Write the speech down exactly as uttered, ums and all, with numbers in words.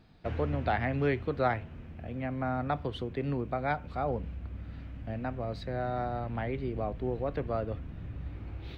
Cốt nhông tải hai mươi, cốt dài. Anh em nắp hộp số tiến lùi ba gác cũng khá ổn. Đấy, nắp vào xe máy thì bảo tua quá tuyệt vời rồi.